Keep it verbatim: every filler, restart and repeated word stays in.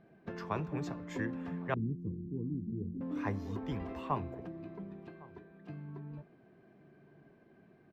传统小吃，让你走过路过还一定胖过。